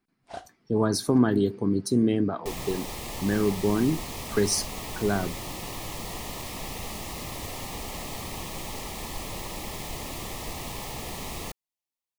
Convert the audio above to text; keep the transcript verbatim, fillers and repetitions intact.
He was formerly a committee member of the Melbourne Press Club.